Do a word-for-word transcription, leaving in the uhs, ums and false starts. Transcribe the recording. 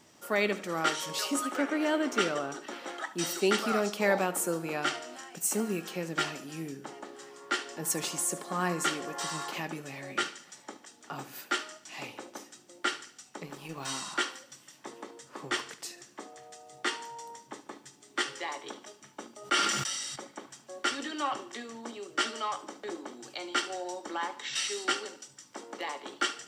afraid of drugs. And she's like every other dealer. You think you don't care about Sylvia, but Sylvia cares about you. And so she supplies you with the vocabulary of hate. And you are hooked. Daddy, you do not do, you do not do any more black shoe. Daddy.